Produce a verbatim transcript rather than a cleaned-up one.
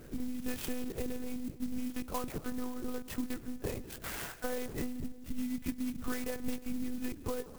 musician and a music entrepreneur, like two different things. Right? And you could be great at making music, but